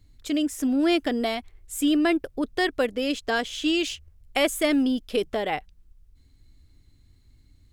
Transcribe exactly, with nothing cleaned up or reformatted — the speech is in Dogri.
झनिंग समूहें कन्नै सीमैंट उत्तर प्रदेश दा शीर्श ऐस्स ऐम्म ई खेतर ऐ।